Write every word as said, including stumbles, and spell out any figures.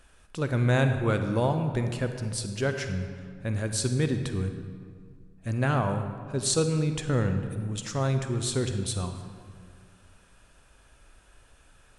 like a man who had long been kept in subjection and had submitted to it, and now had suddenly turned and was trying to assert himself.